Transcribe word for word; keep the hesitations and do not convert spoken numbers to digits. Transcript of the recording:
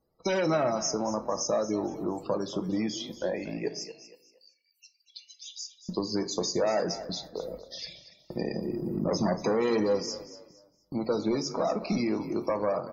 É, na semana passada eu, eu falei sobre isso, né, e assim, em todas as redes sociais, é, nas matérias, muitas vezes, claro que eu estava